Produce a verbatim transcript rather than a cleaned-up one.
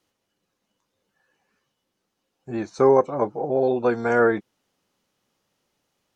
He thought of all they married.